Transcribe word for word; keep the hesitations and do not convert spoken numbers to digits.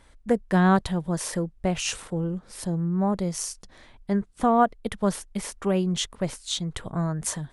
The garter was so bashful, so modest, and thought it was a strange question to answer.